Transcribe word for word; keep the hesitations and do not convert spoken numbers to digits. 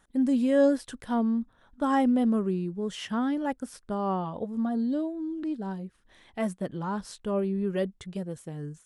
In the years to come, thy memory will shine like a star over my lonely life, as that last story we read together says.